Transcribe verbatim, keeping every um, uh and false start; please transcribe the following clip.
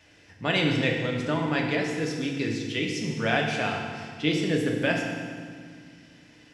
My name is Nick Limstone. My guest this week is Jason Bradshaw. Jason is the best